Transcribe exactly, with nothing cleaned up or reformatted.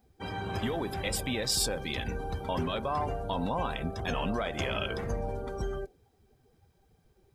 You're with S B S Serbian, on mobile, online and on radio.